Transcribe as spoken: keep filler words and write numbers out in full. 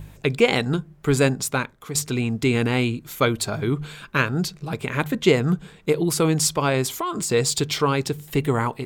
again presents that crystalline D N A photo, and, like it had for Jim, it also inspires Francis to try to figure out its